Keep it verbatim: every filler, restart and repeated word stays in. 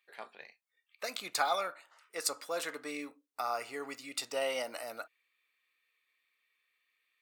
company. Thank you, Tyler. It's a pleasure to be uh, here with you today, and, and